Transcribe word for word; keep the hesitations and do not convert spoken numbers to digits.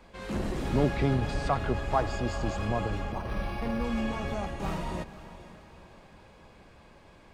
No king sacrifices his mother in battle. And no mother abandons.